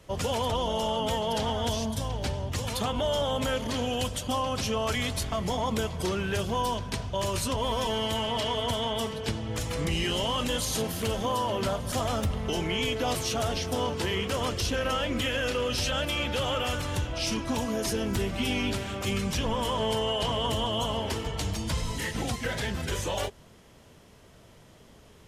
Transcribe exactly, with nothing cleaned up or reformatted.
تمام رودها جاری، تمام قله ها آزاد، میان سفره ها لبخند، امید از چشم ها پیدا، چه رنگ روشنی دارد شکوه زندگی اینجا. نیروی انتظار